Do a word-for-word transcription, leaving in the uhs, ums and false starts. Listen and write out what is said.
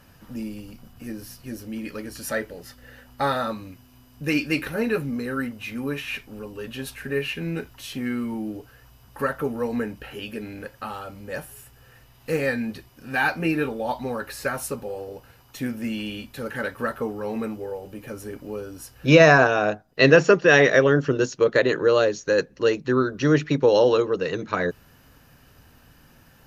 the his his immediate like his disciples. Um, they they kind of married Jewish religious tradition to Greco-Roman pagan uh, myth, and that made it a lot more accessible to the to the kind of Greco-Roman world, because it was yeah and that's something I, I learned from this book. I didn't realize that like there were Jewish people all over the empire.